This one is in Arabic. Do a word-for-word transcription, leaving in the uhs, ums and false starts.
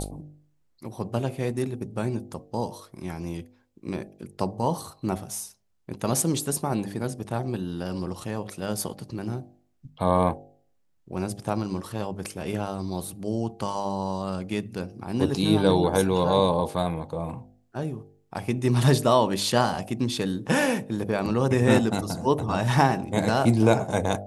وخد بالك هي دي اللي بتبين الطباخ يعني. م- الطباخ نفس. انت مثلا مش تسمع ان في ناس بتعمل ملوخية وتلاقيها سقطت منها، اه. وناس بتعمل ملوخية وبتلاقيها مظبوطة جدا مع ان الاتنين وتقيلة عاملين نفس وحلوة، الحاجة. اه اه فاهمك اه. ايوه اكيد دي ملهاش دعوة بالشقة، اكيد مش ال... اللي بيعملوها دي هي اللي بتظبطها يعني، اكيد لا. لا.